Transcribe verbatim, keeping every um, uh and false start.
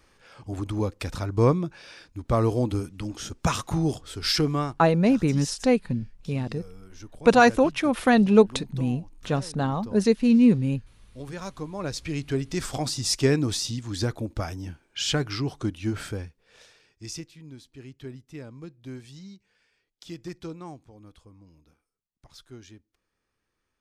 On vous doit quatre albums. Nous parlerons de donc ce parcours, ce chemin. I may be mistaken, he added, but I thought your friend looked at me just now as if he knew me. On verra comment la spiritualité franciscaine aussi vous accompagne chaque jour que Dieu fait. Et c'est une spiritualité, un mode de vie qui est étonnant pour notre monde. Parce que j'ai